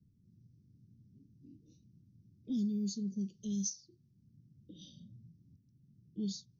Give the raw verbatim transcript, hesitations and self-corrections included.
And yours look like S. Just